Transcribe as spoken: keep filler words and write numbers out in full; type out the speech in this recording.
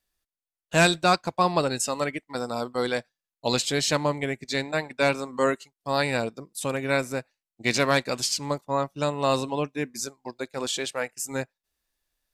Herhalde daha kapanmadan, insanlara gitmeden abi böyle alışveriş yapmam gerekeceğinden giderdim Burger King falan yerdim. Sonra gireriz de gece belki atıştırmak falan filan lazım olur diye bizim buradaki alışveriş merkezine